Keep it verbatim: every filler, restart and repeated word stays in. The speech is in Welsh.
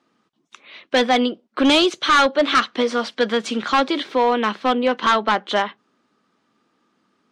Byddai'n gwneud pawb yn hapus os byddai ti'n codi'r ffôn a ffonio pawb adre.